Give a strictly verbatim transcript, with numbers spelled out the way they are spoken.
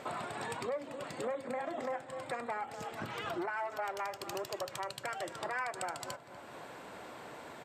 luôn luôn mẹ đấy mẹ căn là lao mà lao một cái bậc thang căn để ra mà